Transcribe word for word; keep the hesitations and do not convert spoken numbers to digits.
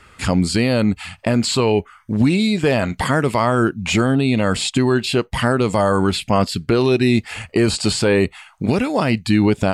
comes in. And so we then, part of our journey and our stewardship, part of our responsibility is to say, what do I do with that